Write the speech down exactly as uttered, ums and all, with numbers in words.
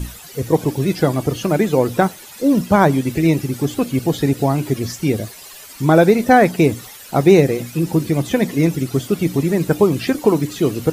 è proprio così, cioè una persona risolta, un paio di clienti di questo tipo se li può anche gestire. Ma la verità è che avere in continuazione clienti di questo tipo diventa poi un circolo vizioso,